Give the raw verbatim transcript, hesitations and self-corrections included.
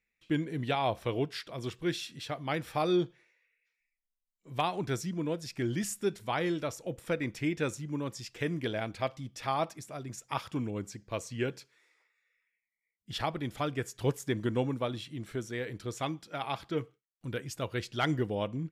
Ich bin im Jahr verrutscht. Also sprich, ich hab, mein Fall war unter siebenundneunzig gelistet, weil das Opfer den Täter siebenundneunzig kennengelernt hat. Die Tat ist allerdings achtundneunzig passiert. Ich habe den Fall jetzt trotzdem genommen, weil ich ihn für sehr interessant erachte. Und er ist auch recht lang geworden.